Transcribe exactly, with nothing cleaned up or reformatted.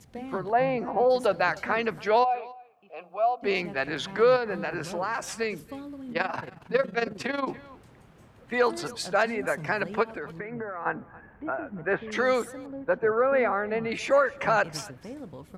for laying hold of that kind of joy and well-being that is good and that is lasting. Yeah, there have been two fields of study that kind of put their finger on uh, this truth, that there really aren't any shortcuts